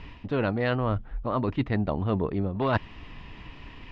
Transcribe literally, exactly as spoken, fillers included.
做人要安怎？讲啊，无去天堂好无？伊嘛无爱。